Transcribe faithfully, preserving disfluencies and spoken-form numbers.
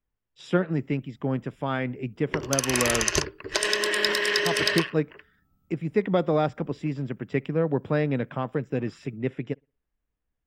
certainly think he's going to find a different level of competition. Like, if you think about the last couple seasons in particular, we're playing in a conference that is significant